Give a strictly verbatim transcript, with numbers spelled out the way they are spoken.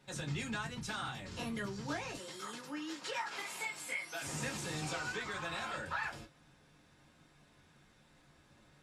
It's a new night in time. And away we go. The Simpsons. The Simpsons are bigger than ever.